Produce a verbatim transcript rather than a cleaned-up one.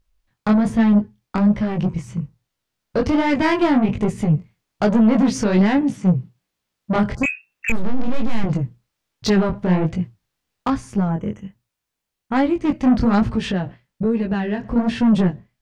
Ama sen Anka gibisin. Ötelerden gelmektesin. Adın nedir söyler misin? Baktım, kızım bile geldi. Cevap verdi. Asla dedi. Hayret ettim tuhaf kuşa, böyle berrak konuşunca.